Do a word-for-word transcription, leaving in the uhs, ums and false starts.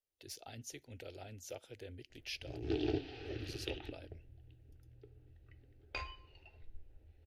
Das ist einzig und allein Sache der Mitgliedstaaten. Da muss es auch bleiben.